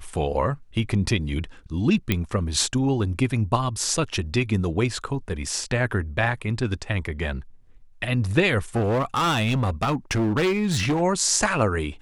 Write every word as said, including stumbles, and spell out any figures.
For, he continued, leaping from his stool and giving Bob such a dig in the waistcoat that he staggered back into the tank again, "and therefore I'm about to raise your salary.